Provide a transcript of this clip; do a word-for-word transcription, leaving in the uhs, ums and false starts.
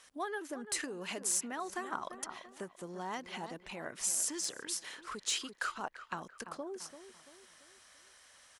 One of them, too, had smelled out that the lad had a pair of scissors, which he cut out the clothes.